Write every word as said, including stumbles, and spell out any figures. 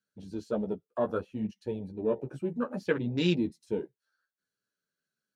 to some of the other huge teams in the world because we've not necessarily needed to.